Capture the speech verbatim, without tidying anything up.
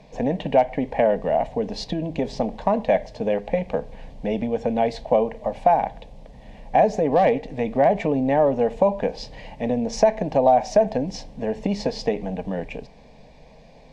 It's an introductory paragraph where the student gives some context to their paper, maybe with a nice quote or fact. As they write, they gradually narrow their focus, and in the second to last sentence, their thesis statement emerges.